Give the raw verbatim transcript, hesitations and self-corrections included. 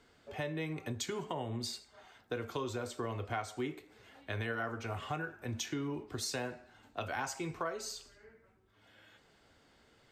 pending and two homes that have closed escrow in the past week, and they're averaging one hundred two percent of asking price.